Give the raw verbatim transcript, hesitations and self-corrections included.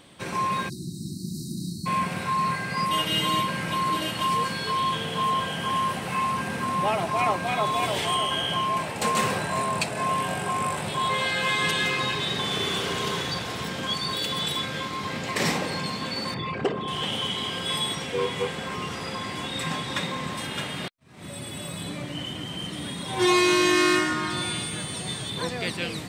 પાડો પાડો પાડો પાડો ઓકે ચલો